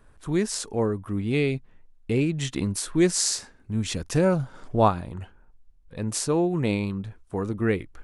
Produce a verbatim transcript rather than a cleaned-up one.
Swiss or Gruyère, aged in Swiss Neuchâtel wine, and so named for the grape.